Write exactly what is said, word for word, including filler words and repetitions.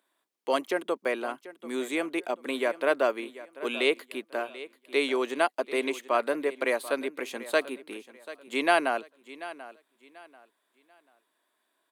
ਪਹੁੰਚਣ ਤੋਂ ਪਹਿਲਾਂ ਮਿਊਜ਼ੀਅਮ ਦੀ ਆਪਣੀ ਯਾਤਰਾ ਦਾ ਵੀ ਉਲੇਖ ਕੀਤਾ ਤੇ ਯੋਜਨਾ ਅਤੇ ਨਿਸ਼ਪਾਦਨ ਦੇ ਪ੍ਰਯਾਸਾਂ ਦੀ ਪ੍ਰਸ਼ੰਸਾ ਕੀਤੀ, ਜਿਨ੍ਹਾਂ ਨਾਲ